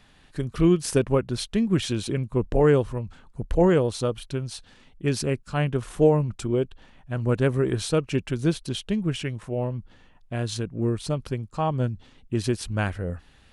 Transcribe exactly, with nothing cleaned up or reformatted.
concludes that what distinguishes incorporeal from corporeal substance is a kind of form to it, and whatever is subject to this distinguishing form, as it were something common, is its matter.